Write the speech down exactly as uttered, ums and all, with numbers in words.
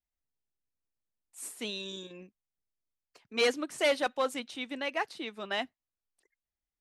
Sim. Mesmo que seja positivo e negativo, né?